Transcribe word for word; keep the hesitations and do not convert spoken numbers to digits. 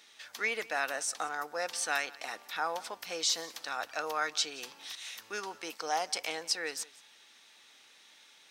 Read about us on our website at powerful patient dot org. We will be glad to answer as